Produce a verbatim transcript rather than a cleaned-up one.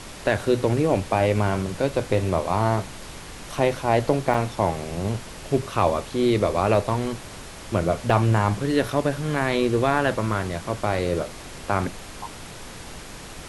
แต่คือตรงที่ผมไปมามันก็จะเป็นแบบว่าคล้ายๆตรงกลางของหุบเขาอ่ะพี่แบบว่าเราต้องเหมือนแบบดำน้ำเพื่อที่จะเข้าไปข้างในหรือว่าอะไรประมาณเนี้ยเข้าไปแบบตาม